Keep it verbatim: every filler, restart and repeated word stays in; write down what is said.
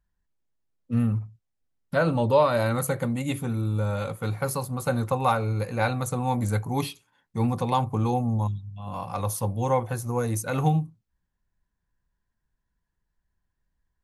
امم لا، الموضوع يعني مثلا كان بيجي في ال- في الحصص، مثلا يطلع ال- العيال مثلا اللي هم ما بيذاكروش، يقوم مطلعهم كلهم آه، على السبوره بحيث ان هو يسالهم.